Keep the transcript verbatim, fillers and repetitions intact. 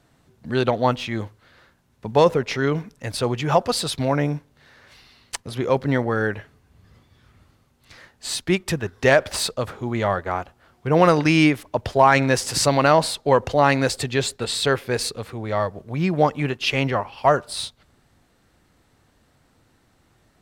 really don't want you. But both are true. And so would you help us this morning as we open your word? Speak to the depths of who we are, God. We don't want to leave applying this to someone else or applying this to just the surface of who we are. But we want you to change our hearts.